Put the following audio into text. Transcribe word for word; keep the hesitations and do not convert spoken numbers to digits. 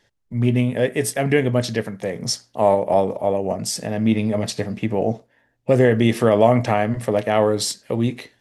meeting. Uh, it's I'm doing a bunch of different things all all all at once, and I'm meeting a bunch of different people, whether it be for a long time, for like hours a week,